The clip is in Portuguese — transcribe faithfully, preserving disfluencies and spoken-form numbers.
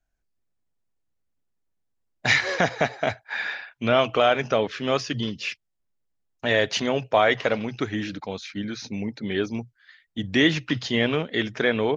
Não, claro, então, o filme é o seguinte. É, tinha um pai que era muito rígido com os filhos, muito mesmo, e desde pequeno ele treinou